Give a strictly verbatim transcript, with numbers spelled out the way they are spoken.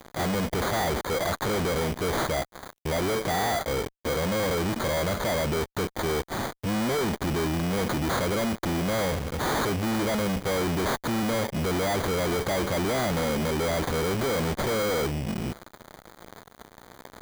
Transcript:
a Montefalco a credere in questa varietà, e per onore di cronaca va detto che molti dei vigneti di Sagrantino seguivano un po' il destino delle altre varietà italiane nelle altre regioni, cioè